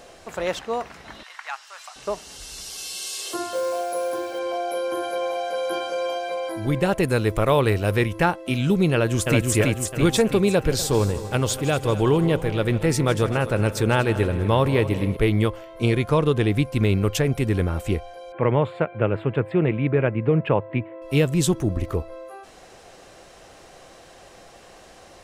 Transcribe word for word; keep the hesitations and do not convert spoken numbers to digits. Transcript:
Fresco, il piatto è fatto. Guidate dalle parole, la verità illumina la giustizia. duecentomila persone hanno sfilato a Bologna per la ventesima giornata nazionale della memoria e dell'impegno in ricordo delle vittime innocenti delle mafie, promossa dall'Associazione Libera di Don Ciotti e Avviso Pubblico.